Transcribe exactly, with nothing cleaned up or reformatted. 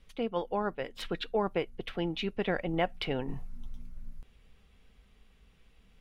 stable orbits which orbit between Jupiter and Neptune.